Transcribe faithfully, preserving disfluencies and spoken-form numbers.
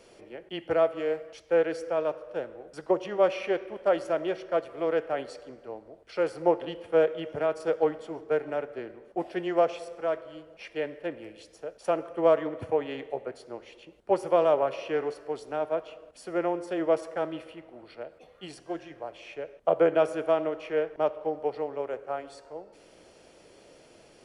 i prawie czterysta lat temu zgodziłaś się tutaj zamieszkać w loretańskim domu. Przez modlitwę i pracę ojców Bernardynów uczyniłaś z Pragi święte miejsce, sanktuarium Twojej obecności. Pozwalałaś się rozpoznawać w słynącej łaskami figurze i zgodziłaś się, aby nazywano Cię Matką Bożą Loretańską